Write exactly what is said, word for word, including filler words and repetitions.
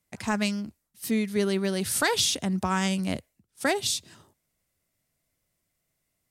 like having food really, really fresh and buying it fresh,